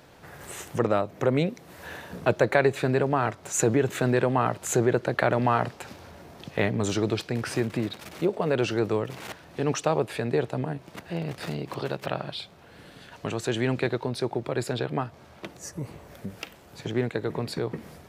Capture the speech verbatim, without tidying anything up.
Verdade. Para mim, atacar e defender é uma arte. Saber defender é uma arte. Saber atacar é uma arte. É, mas os jogadores têm que sentir. Eu, quando era jogador, eu não gostava de defender também. É, defender e correr atrás. Mas vocês viram o que é que aconteceu com o Paris Saint-Germain? Sim. Vocês viram o que é que aconteceu?